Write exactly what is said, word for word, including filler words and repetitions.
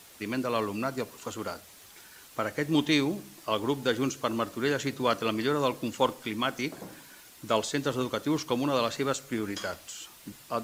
de l'alumnat i el professorat. Per aquest motiu, el grup de Junts per Martorell ha situat la millora del confort climàtic dels centres educatius com una de les seves prioritats.